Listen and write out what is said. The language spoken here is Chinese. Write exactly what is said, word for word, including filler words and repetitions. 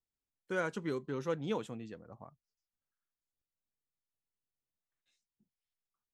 对啊，就比如比如说你有兄弟姐妹的话，